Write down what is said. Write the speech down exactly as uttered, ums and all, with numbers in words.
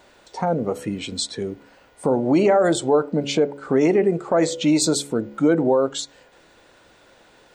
ten of Ephesians two. For we are his workmanship, created in Christ Jesus for good works,